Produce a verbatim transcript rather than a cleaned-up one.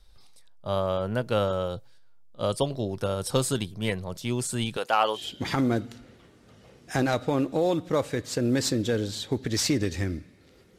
呃那个呃中古的车市里面哦，几乎是一个大家都 Muhammad and upon all prophets and messengers who preceded him